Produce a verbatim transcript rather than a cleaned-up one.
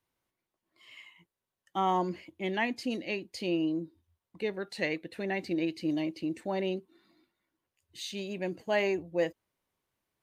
Um, in nineteen eighteen, give or take, between nineteen eighteen, nineteen twenty, she even played with